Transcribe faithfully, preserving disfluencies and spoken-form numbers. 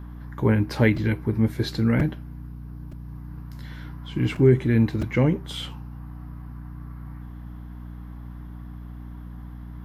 go in and tidy it up with Mephiston Red. So just work it into the joints.